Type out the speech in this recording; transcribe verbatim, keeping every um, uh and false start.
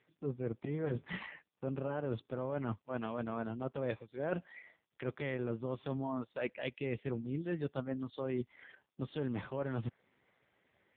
Los vertigos son raros, pero bueno, bueno, bueno, bueno, no te voy a juzgar. Creo que los dos somos, hay, hay que ser humildes. Yo también no soy, no soy el mejor en los